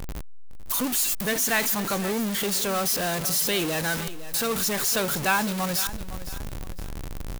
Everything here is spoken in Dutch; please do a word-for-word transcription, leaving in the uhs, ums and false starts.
groepswedstrijd van Kameroen gisteren was uh, te spelen. Nou, zo gezegd, zo gedaan. Die man is